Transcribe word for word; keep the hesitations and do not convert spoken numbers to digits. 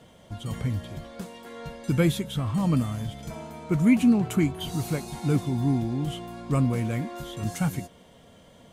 are painted. The basics are harmonized, but regional tweaks reflect local rules, runway lengths and traffic